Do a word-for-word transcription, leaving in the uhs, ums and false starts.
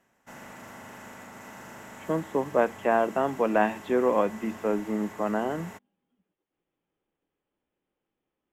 چون صحبت کردن با لهجه رو عادی سازی می‌کنن